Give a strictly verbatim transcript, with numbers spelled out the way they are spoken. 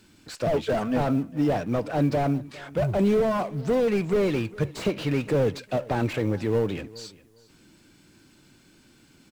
stage. Oh, yeah, um, yeah, and um, but and you are really, really particularly good at bantering with your audience.